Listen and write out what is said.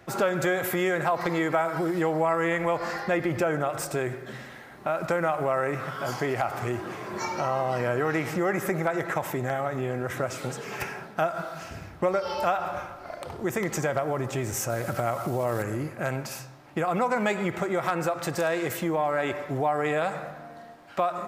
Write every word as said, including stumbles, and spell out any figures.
Don't do it for you and helping you about your worrying. Well, maybe donuts do. Uh, do not worry, uh, be happy. Oh, yeah, you're already, you're already thinking about your coffee now, aren't you, and refreshments. Uh, well, uh, we're thinking today about what did Jesus say about worry. And, you know, I'm not going to make you put your hands up today if you are a worrier, but